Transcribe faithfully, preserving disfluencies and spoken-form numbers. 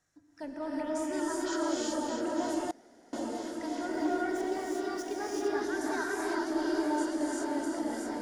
control plus में हमारा show है, कंट्रोल प्लस क्या है उसके बाद यहाँ से आपसे